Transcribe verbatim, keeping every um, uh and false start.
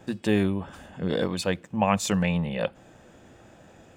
to do. It was like Monster Mania.